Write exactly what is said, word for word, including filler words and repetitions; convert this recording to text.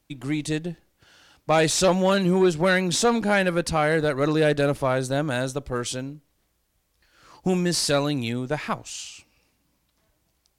greeted by someone who is wearing some kind of attire that readily identifies them as the person whom is selling you the house.